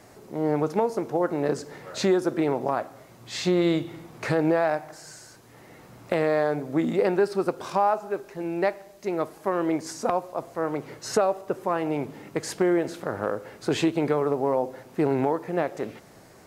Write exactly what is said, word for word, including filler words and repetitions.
And what's most important is she is a beam of light. She connects, and we, and this was a positive, connecting, affirming, self-affirming, self-defining experience for her, so she can go to the world feeling more connected.